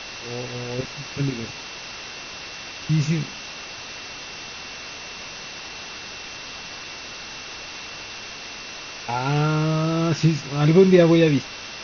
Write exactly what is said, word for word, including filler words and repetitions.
o es peligroso. Y si, ah, sí, algún día voy a visitar.